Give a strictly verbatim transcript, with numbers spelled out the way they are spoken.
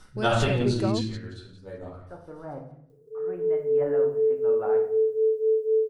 Where Nothing should we is go? easier since they are. Of the red, green and yellow signal lights.